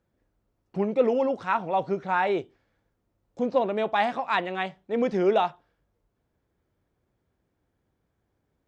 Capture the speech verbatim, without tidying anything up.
คุณก็รู้ว่าลูกค้าของเราคือใครคุณส่งอีเมลไปให้เขาอ่านยังไงในมือถือเหรอ